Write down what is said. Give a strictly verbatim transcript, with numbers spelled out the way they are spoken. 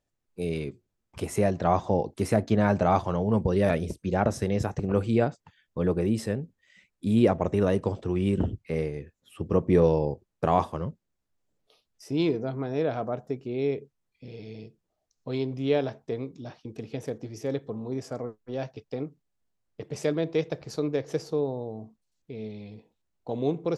eh, que sea el trabajo, que sea quien haga el trabajo, ¿no? Uno podría inspirarse en esas tecnologías o en lo que dicen y a partir de ahí construir eh, su propio trabajo, ¿no? Sí, de todas maneras, aparte que eh, hoy en día las, ten- las inteligencias artificiales, por muy desarrolladas que estén, especialmente estas que son de acceso eh, común, por